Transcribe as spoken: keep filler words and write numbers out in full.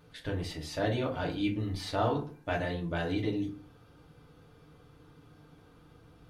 lo necesario a Ibn Saud para invadir el